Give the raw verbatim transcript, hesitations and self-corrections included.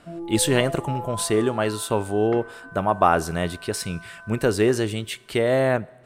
Isso já entra como um conselho, mas eu só vou dar uma base, né? De que, assim, muitas vezes a gente quer